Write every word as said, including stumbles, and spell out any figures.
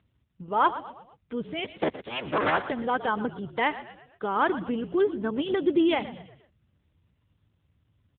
वाह, तुसें सच्चें बड़ा चंगा कम्म कीता है। कार बिल्कुल नमीं लगदी है।